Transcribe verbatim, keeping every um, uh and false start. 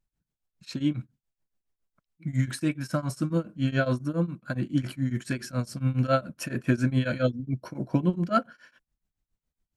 Şeyim, yüksek lisansımı yazdığım, hani ilk yüksek lisansımda te tezimi ya yazdığım ko konum da